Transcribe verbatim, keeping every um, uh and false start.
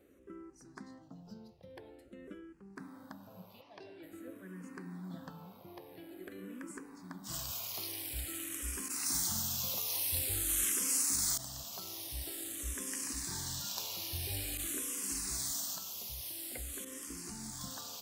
Oke, macam biasa panaskan minyak. Kita tumis cili padi.